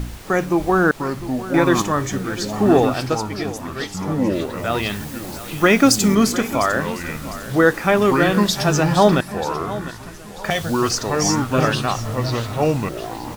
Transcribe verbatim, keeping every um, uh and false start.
Spread the word. Spread the, word. the other stormtroopers. Cool, and thus begins the Great Stormtrooper Rebellion. Rey goes to Mustafar, where Kylo Ren has a helmet for Kyber crystals that are not. Has a helmet.